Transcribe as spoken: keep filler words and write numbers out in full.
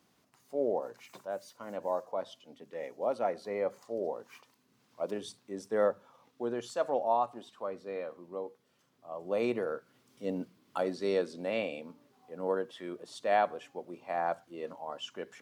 forged? That's kind of our question today. Was Isaiah forged? Are there's, is there, were there several authors to Isaiah who wrote uh, later in Isaiah's name in order to establish what we have in our scripture?